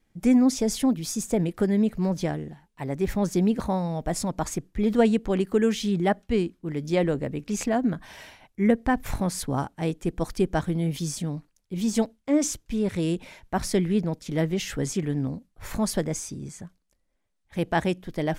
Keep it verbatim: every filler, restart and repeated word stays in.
dénonciation du système économique mondial, à la défense des migrants, en passant par ses plaidoyers pour l'écologie, la paix ou le dialogue avec l'islam, le pape François a été porté par une vision, vision inspirée par celui dont il avait choisi le nom, François d'Assise. Réparer tout à la